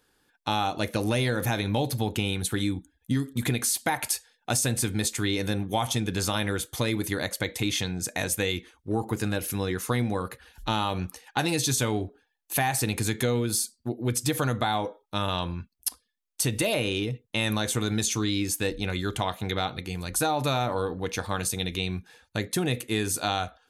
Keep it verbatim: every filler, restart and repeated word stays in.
uh, like the layer of having multiple games where you you you can expect a sense of mystery, and then watching the designers play with your expectations as they work within that familiar framework. Um, I think it's just so fascinating because it goes, what's different about um, today and like sort of the mysteries that, you know, you're talking about in a game like Zelda or what you're harnessing in a game like Tunic is uh,